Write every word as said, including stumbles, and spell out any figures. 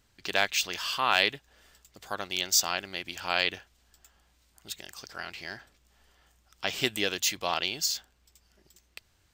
we could actually hide the part on the inside and maybe hide, I'm just going to click around here. I hid the other two bodies.